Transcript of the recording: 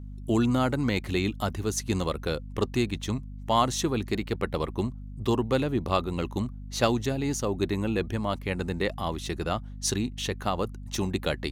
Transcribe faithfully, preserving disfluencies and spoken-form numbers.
ഉൾനാടൻ മേഖലയിൽ അധിവസിക്കുന്നവർക്ക്, പ്രത്യേകിച്ചും പാർശ്വവൽക്കരിക്കപ്പെട്ടവർക്കും ദുർബല വിഭാഗങ്ങൾക്കും ശൗചാലയ സൗകര്യങ്ങൾ ലഭ്യമാക്കേണ്ടതിന്റെ ആവശ്യകത ശ്രീ ഷെഖാവത്ത് ചൂണ്ടിക്കാട്ടി.